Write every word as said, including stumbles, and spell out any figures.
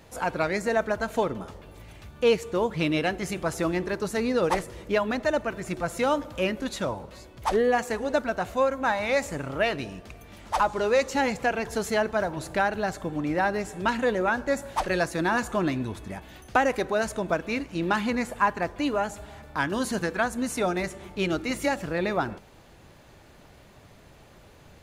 a través de la plataforma. Esto genera anticipación entre tus seguidores y aumenta la participación en tus shows. La segunda plataforma es Reddit. Aprovecha esta red social para buscar las comunidades más relevantes relacionadas con la industria, para que puedas compartir imágenes atractivas, anuncios de transmisiones y noticias relevantes.